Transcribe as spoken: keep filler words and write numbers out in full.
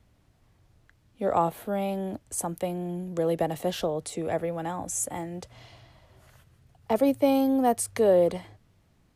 you're offering something really beneficial to everyone else. And everything that's good